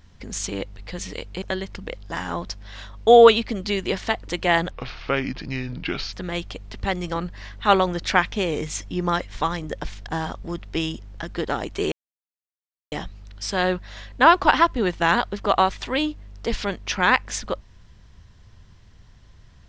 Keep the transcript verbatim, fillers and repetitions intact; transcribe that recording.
You can see it because it, it's a little bit loud. Or you can do the effect again of fading in just to make it, depending on how long the track is, you might find that uh, would be a good idea. Yeah. So now I'm quite happy with that. We've got our three different tracks. We've got